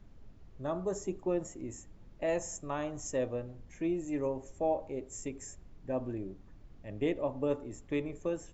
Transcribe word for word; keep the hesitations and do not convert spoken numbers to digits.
Number sequence is S nine seven three zero four eight six W and date of birth is twenty-first